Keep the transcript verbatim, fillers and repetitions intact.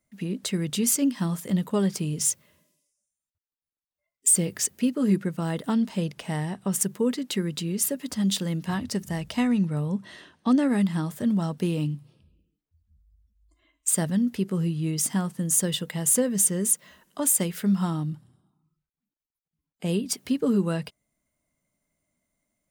contribute to reducing health inequalities. Six. People who provide unpaid care are supported to reduce the potential impact of their caring role on their own health and well-being. Seven. People who use health and social care services are safe from harm. Eight. People who work